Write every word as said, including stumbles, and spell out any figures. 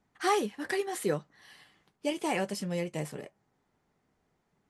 はい、わかりますよ。やりたい。私もやりたい、それ。